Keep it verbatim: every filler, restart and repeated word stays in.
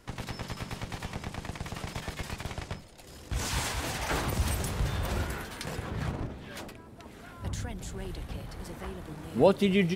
A trench raider kit is available near. What did you do?